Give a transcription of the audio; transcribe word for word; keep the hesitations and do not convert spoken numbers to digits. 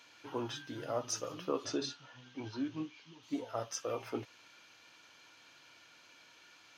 und die A zweiundvierzig, im Süden die A zweiundfünfzig.